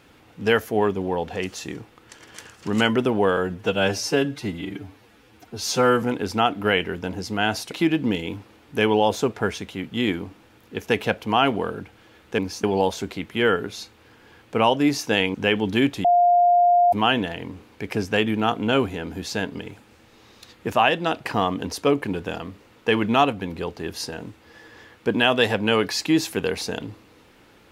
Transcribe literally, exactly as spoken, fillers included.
Therefore the world hates you. Remember the word that I said to you. A servant is not greater than his master. Persecuted me, they will also persecute you. If they kept my word, then they will also keep yours. But all these things they will do to you in my name, because they do not know him who sent me. If I had not come and spoken to them, they would not have been guilty of sin. But now they have no excuse for their sin.